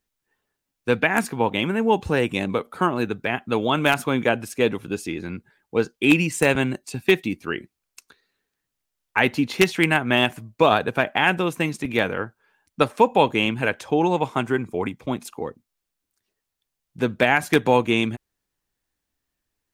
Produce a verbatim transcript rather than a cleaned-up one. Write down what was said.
the basketball game, and they will play again, but currently the ba- the one basketball game got the schedule for the season was eighty-seven to fifty-three. I teach history, not math, but if I add those things together, the football game had a total of one hundred forty points scored. The basketball game